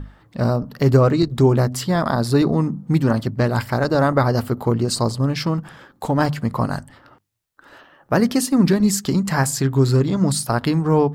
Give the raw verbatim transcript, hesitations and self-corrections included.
اداره دولتی هم اعضای اون میدونن که بالاخره دارن به هدف کلی سازمانشون کمک میکنن. ولی کسی اونجا نیست که این تاثیرگذاری مستقیم رو